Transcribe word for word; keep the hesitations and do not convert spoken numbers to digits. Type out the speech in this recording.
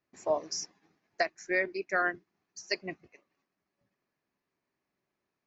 Falls that rarely turn significant.